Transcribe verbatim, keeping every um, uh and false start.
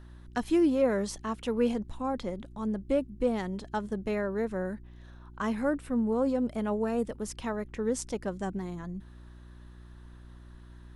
A few years after we had parted on the big bend of the Bear River, I heard from William in a way that was characteristic of the man.